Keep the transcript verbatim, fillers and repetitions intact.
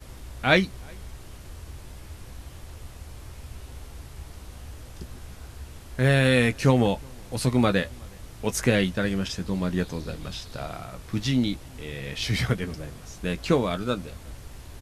はい。えー、今日も遅くまでお付き合いいただきましてどうもありがとうございました。無事に、えー、終了でございますね。今日はあれなんだよ。